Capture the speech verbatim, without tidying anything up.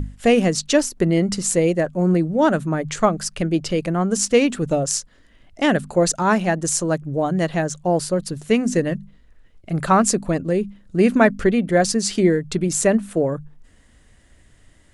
Faye has just been in to say that only one of my trunks can be taken on the stage with us. And of course I had to select one that has all sorts of things in it, and consequently leave my pretty dresses here to be sent for.